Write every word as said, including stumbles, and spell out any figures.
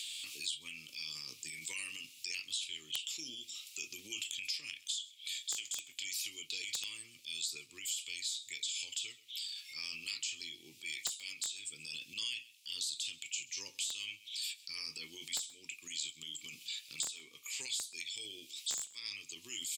is when uh, the environment, the atmosphere is cool, that the wood contracts. So typically through a daytime, as the roof space gets hotter, uh, naturally it will be expansive, and then at night, as the temperature drops some, uh, there will be small degrees of movement, and so across the whole span of the roof,